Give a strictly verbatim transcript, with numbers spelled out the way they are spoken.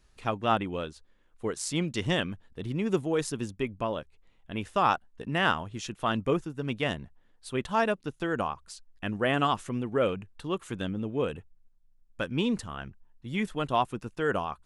how glad he was, for it seemed to him that he knew the voice of his big bullock, and he thought that now he should find both of them again. So he tied up the third ox, and ran off from the road to look for them in the wood. But meantime the youth went off with the third ox,